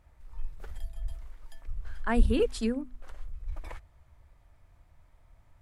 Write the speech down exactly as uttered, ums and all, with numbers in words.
I hate you.